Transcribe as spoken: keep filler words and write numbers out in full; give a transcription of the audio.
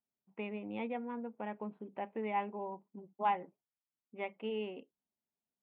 Te venía llamando para consultarte de algo puntual, ya que